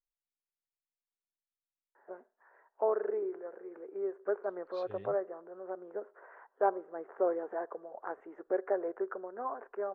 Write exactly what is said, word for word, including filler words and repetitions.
Ah, horrible, horrible. Y después también fue otro por Sí. allá donde unos amigos, la misma historia, o sea, como así súper caleto y como, no, es que